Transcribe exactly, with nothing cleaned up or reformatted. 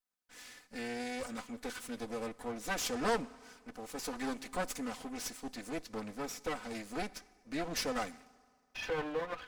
אנחנו תכף נדבר על כל זה. שלום לפרופסור גדעון טיקוצקי מהחוג לספרות עברית באוניברסיטה העברית בירושלים. שלום לכם.